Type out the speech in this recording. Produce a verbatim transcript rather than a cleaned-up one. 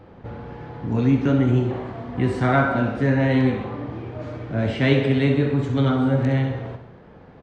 बोली तो नहीं। ये सारा कल्चर है, ये शाही किले के कुछ मनाज़र हैं।